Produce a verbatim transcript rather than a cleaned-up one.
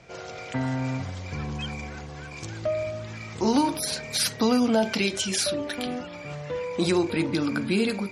Луц всплыл на третьи сутки. Его прибило к берегу